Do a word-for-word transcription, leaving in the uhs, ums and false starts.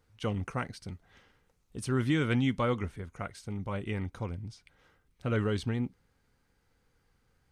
John Craxton. It's a review of a new biography of Craxton by Ian Collins. Hello, Rosemary.